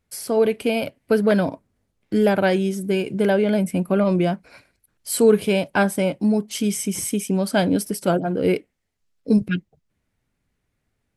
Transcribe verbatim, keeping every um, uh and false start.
sobre que, pues bueno, la raíz de, de la violencia en Colombia surge hace muchísimos años, te estoy hablando de un par.